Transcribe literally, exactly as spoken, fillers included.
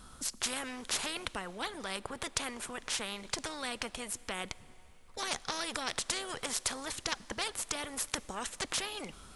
Jem chained by one leg with a ten-foot chain to the leg of his bed. Why, all you got to do is to lift up the bedstead and slip off the chain.